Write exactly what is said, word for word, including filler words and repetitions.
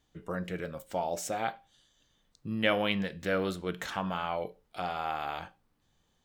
burnt it in the fall set, knowing that those would come out uh,